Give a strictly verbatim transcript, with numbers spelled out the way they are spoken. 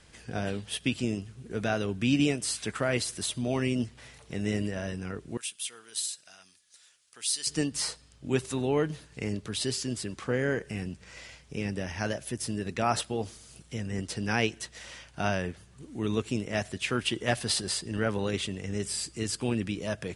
uh, speaking about obedience to Christ this morning, and then uh, in our worship service, um, persistent with the Lord and persistence in prayer, and and uh, how that fits into the gospel. And then tonight, uh, we're looking at the church at Ephesus in Revelation, and it's it's going to be epic.